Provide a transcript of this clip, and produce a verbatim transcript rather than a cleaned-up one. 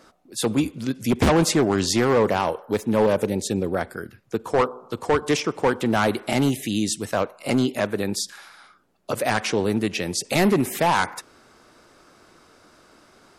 So we, the, the appellants here were zeroed out with no evidence in the record. The court, the court, district court denied any fees without any evidence of actual indigence. And in fact,